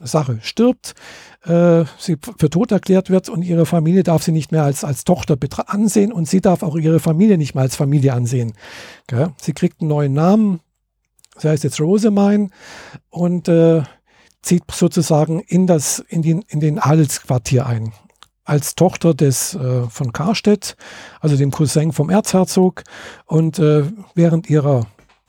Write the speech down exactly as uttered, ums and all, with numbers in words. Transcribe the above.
Sache stirbt, äh, sie für tot erklärt wird und ihre Familie darf sie nicht mehr als, als Tochter ansehen und sie darf auch ihre Familie nicht mehr als Familie ansehen. Gell? Sie kriegt einen neuen Namen, sie heißt jetzt Rosamine und äh, zieht sozusagen in, das, in, den, in den Adelsquartier ein. Als Tochter des äh, von Karstedt, also dem Cousin vom Erzherzog und äh, während ihrer